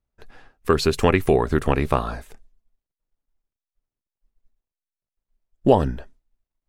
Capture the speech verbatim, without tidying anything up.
verses twenty-four through twenty-five. one.